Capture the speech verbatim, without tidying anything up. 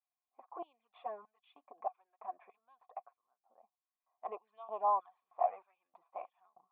His queen had shown that she could govern the country most excellently, and it was not at all necessary for him to stay at home.